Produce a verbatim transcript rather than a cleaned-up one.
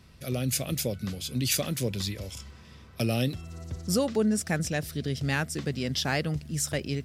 allein verantworten muss. Und ich verantworte sie auch allein. So Bundeskanzler Friedrich Merz über die Entscheidung, Israel